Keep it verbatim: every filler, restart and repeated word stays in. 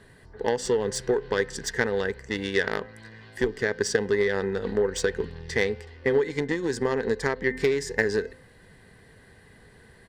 Also on sport bikes, it's kind of like the uh, fuel cap assembly on the motorcycle tank. And what you can do is mount it in the top of your case as a